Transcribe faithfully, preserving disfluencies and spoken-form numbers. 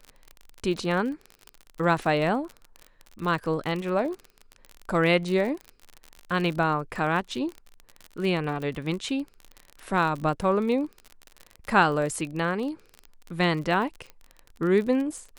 Titian, Raphael, Michelangelo, Correggio, Annibale Carracci, Leonardo da Vinci, Fra Bartolomeo, Carlo Signani, Van Dyck, Rubens,